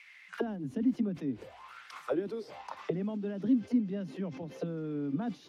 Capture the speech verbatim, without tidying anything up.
Stan, salut Timothée. Salut à tous. Et les membres de la Dream Team, bien sûr, pour ce match